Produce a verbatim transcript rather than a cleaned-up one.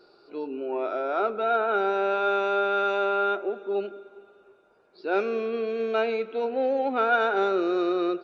أنتم وآباؤكم سميتموها أنتم